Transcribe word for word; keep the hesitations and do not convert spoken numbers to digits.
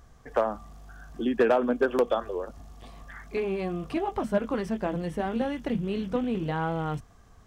está literalmente flotando, ¿verdad? Eh, ¿Qué va a pasar con esa carne? Se habla de tres mil toneladas.